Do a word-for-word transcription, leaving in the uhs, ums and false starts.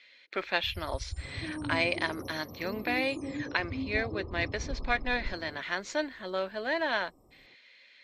professionals. I am Anne Ljungberg. I'm here with my business partner, Helena Hansen. Hello, Helena.